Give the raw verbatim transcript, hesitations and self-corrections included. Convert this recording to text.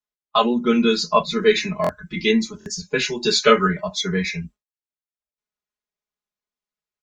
Adelgunda's observation arc begins with its official Discovery observation.